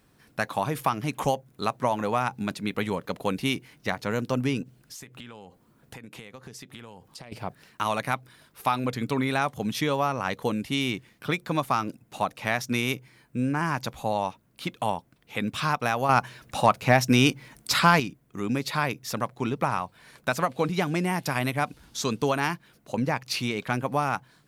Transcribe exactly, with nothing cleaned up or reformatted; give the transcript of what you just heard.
แต่ขอให้ฟังให้ครบรับรองเลยว่ามันจะมีประโยชน์กับคนที่อยากจะเริ่มต้นวิ่งสิบกิโล เท็น เค ก็คือสิบกิโลใช่ครับเอาละครับฟังมาถึงตรงนี้แล้วผมเชื่อว่าหลายคนที่คลิกเข้ามาฟังพอดแคสต์นี้น่าจะพอคิดออกเห็นภาพแล้วว่าพอดแคสต์นี้ใช่หรือไม่ใช่สำหรับคุณหรือเปล่าแต่สำหรับคนที่ยังไม่แน่ใจนะครับส่วนตัวนะผมอยากเชียร์อีกครั้งครับว่า